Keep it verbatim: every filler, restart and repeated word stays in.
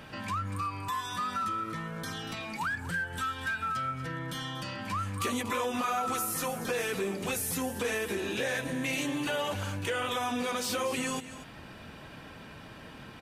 Can you blow my whistle, baby, whistle, baby, let me know. Girl, I'm gonna show you.